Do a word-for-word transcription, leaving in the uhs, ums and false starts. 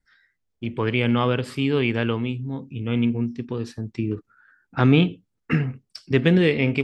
y podría no haber sido y da lo mismo y no hay ningún tipo de sentido. A mí, depende de en qué